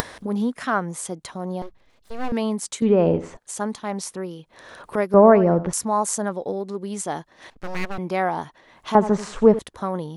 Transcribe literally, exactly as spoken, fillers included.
"When he comes," said Tonia, "he remains two days, sometimes three. Gregorio, the small son of old Luisa, the lavandera, has a swift pony.